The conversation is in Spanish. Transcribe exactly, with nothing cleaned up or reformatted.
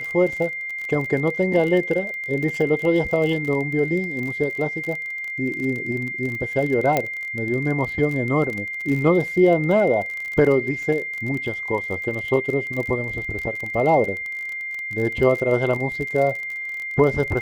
fuerza que aunque no tenga letra, él dice, el otro día estaba oyendo un violín en música clásica y, y- y- y empecé a llorar, me dio una emoción enorme y no decía nada, pero dice muchas cosas que nosotros no podemos expresar con palabras. De hecho, a través de la música puedes expresar